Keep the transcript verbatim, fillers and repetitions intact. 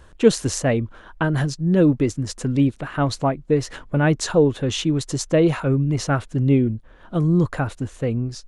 just the same, Anne has no business to leave the house like this when I told her she was to stay home this afternoon and look after things.